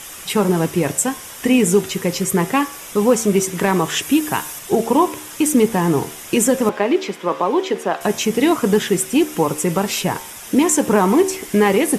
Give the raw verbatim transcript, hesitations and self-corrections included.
черного перца, три зубчика чеснока, восемьдесят граммов шпика, укроп и сметану. Из этого количества получится от четырёх до шести порций борща. Мясо промыть, нарезать